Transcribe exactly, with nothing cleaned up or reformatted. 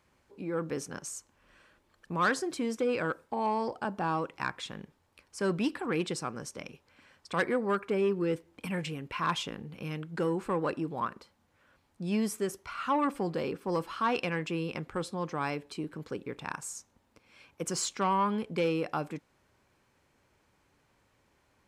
your business. Mars and Tuesday are all about action. So be courageous on this day. Start your workday with energy and passion and go for what you want. Use this powerful day full of high energy and personal drive to complete your tasks. It's a strong day of